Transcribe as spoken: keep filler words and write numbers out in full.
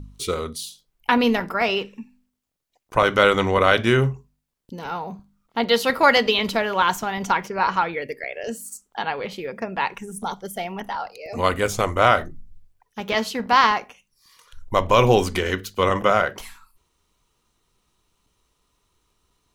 episodes. I mean, they're great. Probably better than what I do? No. I just recorded the intro to the last one and talked about how you're the greatest. And I wish you would come back because it's not the same without you. Well, I guess I'm back. I guess you're back. My butthole's gaped, but I'm back.